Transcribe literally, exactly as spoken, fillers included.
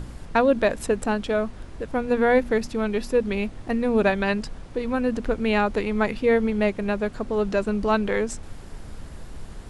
"I would bet," said Sancho, "that from the very first you understood me, and knew what I meant, but you wanted to put me out that you might hear me make another couple of dozen blunders."